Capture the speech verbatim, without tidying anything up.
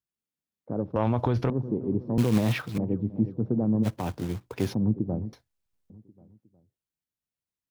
Cara, vou falar uma coisa pra você. Eles são domésticos, mas é difícil você dar nome a pato, viu? Porque eles são muito iguais.